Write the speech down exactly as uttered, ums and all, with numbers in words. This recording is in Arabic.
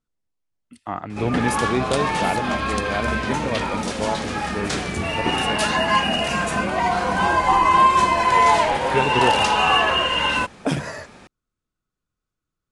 آه، عندهم انستا باي طيب في عالم في عالم الجيم، ولا الموضوع ازاي بيتصرف ازاي؟ بياخدوا روحك.